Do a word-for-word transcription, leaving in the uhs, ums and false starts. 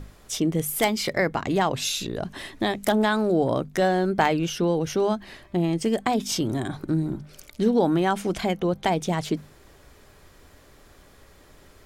琴的三十二把钥匙啊。那刚刚我跟白瑜说，我说，嗯，这个爱情啊，嗯，如果我们要付太多代价去